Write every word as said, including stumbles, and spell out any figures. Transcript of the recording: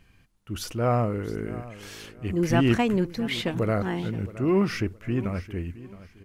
Tout cela euh, et nous puis, apprend, et nous touche. Voilà, ouais. nous touche. Et puis, dans l'actualité,